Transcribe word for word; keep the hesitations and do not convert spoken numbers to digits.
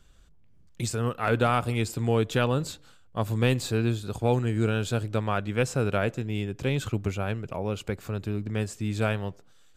is het een uitdaging, is het een mooie challenge. Maar voor mensen, dus de gewone wielrenners zeg ik dan maar, die wedstrijd rijdt en die in de trainingsgroepen zijn, met alle respect voor natuurlijk de mensen die zijn, want